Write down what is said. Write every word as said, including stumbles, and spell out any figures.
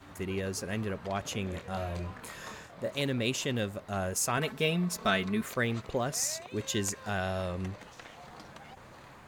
videos, and I ended up watching um, the animation of uh, Sonic games by New Frame Plus, which is um,